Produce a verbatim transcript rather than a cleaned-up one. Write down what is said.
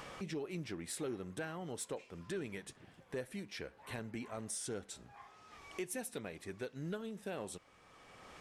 Age or injury slow them down or stop them doing it, their future can be uncertain. It's estimated that nine thousand